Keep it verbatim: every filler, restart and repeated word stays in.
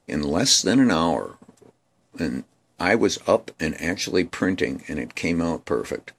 in less than an hour, and I was up and actually printing, and it came out perfect.